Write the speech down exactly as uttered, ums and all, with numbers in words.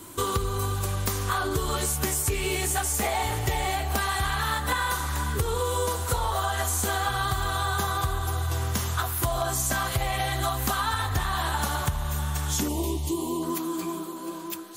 A luz precisa ser declarada no coração. A força renovada juntos.